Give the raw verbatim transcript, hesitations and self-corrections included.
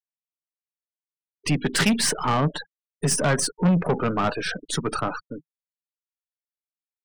Die Betriebsart ist als unproblematisch zu betrachten.